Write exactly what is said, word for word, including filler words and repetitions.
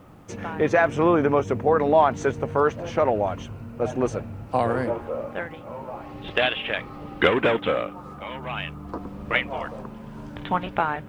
It's absolutely the most important launch since the first shuttle launch. Let's listen. All right. thirty. Status check. Go Delta. Go Orion. Brainboard. twenty-five.